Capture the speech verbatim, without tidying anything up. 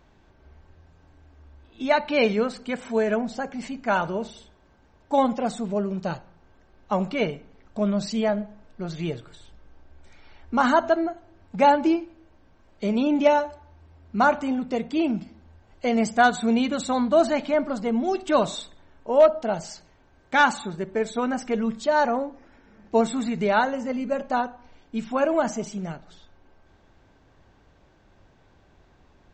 y aquellos que fueron sacrificados contra su voluntad, aunque conocían los riesgos. Mahatma Gandhi en India, Martin Luther King en Estados Unidos son dos ejemplos de muchos otros casos de personas que lucharon por sus ideales de libertad y fueron asesinados.